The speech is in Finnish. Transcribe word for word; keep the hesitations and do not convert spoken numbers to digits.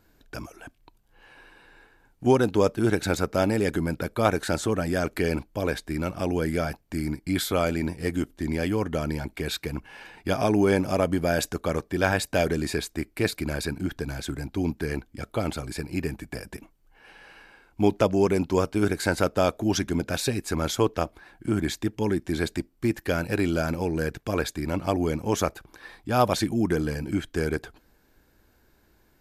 näyttämölle. Vuoden tuhatyhdeksänsataaneljäkymmentäkahdeksan sodan jälkeen Palestiinan alue jaettiin Israelin, Egyptin ja Jordanian kesken, ja alueen arabiväestö kadotti lähes täydellisesti keskinäisen yhtenäisyyden tunteen ja kansallisen identiteetin. Mutta vuoden tuhatyhdeksänsataakuusikymmentäseitsemän sota yhdisti poliittisesti pitkään erillään olleet Palestiinan alueen osat ja avasi uudelleen yhteydet